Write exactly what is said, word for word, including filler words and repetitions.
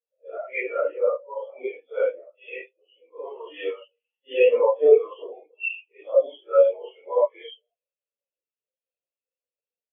la guerra y la cosa muy extraña que estos en todos los días y la innovación de los segundos, esa búsqueda de nuevos lenguajes